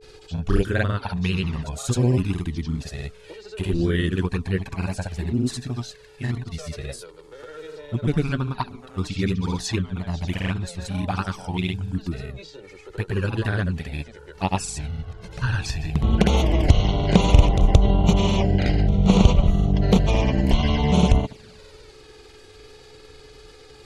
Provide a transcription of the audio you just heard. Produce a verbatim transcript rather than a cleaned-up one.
un programa a menos sólido de dulce que vuelve a contener trazas de dulces y dulces. Un programa apto siempre a grandes y bajo índice, pero adelante, pasen, pasen.